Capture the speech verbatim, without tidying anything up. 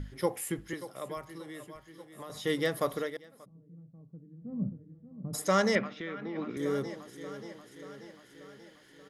çok sürpriz, çok abartılı bir sürpriz şey gel fatura gel hastane şey, bu e,